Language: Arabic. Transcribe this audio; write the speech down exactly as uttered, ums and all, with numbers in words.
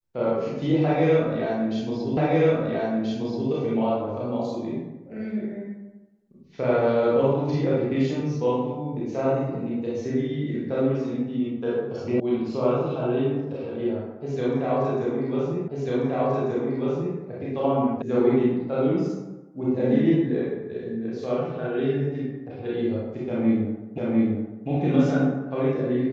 ففي حاجة يعني مش مظبوطة في المعادلة، فاهم أقصد إيه؟ امم. فبرضه في ابلكيشنز برضه بتساعدك انك تحسبي الكالوريز اللي انت بتاخديها والسعرات الحراريه اللي انت بتحرقيها، بحيث لو انت عاوزه تزودي وزنك اكيد طبعا محتاج تزودي الكالوريز وتقللي امم. ال- ال- السعرات الحراريه اللي انت بتحرقيها في التمرين. ممكن مثلا تحاولي تقللي